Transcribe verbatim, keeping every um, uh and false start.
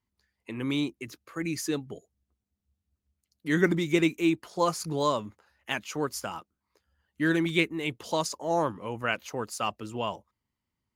And to me, it's pretty simple. You're going to be getting a plus glove at shortstop. You're going to be getting a plus arm over at shortstop as well.